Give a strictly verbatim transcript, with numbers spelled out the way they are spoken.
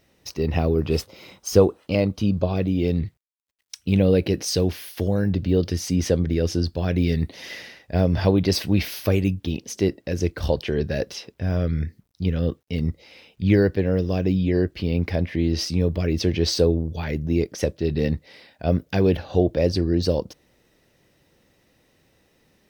and how we're just so anti-body, and you know, like it's so foreign to be able to see somebody else's body, and um, how we just, we fight against it as a culture that, um, you know, in Europe and or a lot of European countries, you know, bodies are just so widely accepted. And um, I would hope as a result